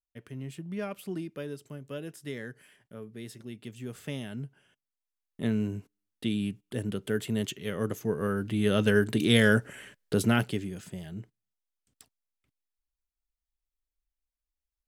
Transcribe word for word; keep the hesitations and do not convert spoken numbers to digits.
my opinion should be obsolete by this point, but it's there. Uh, basically, it gives you a fan, and the and the thirteen inch air or the four or the other the Air does not give you a fan.